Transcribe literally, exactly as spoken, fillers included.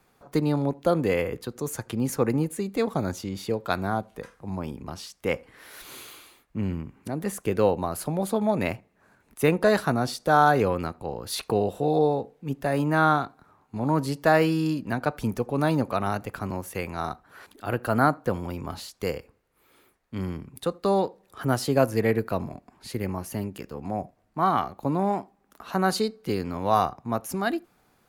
勝手に思ったんで、ちょっと先にそれについてお話ししようかなって思いまして、うんなんですけど、まあそもそもね、前回話したようなこう思考法みたいなもの自体なんかピンとこないのかなって可能性があるかなって思いまして、うん、ちょっと話がずれるかもしれませんけども、まあこの話っていうのは、まあ、つまり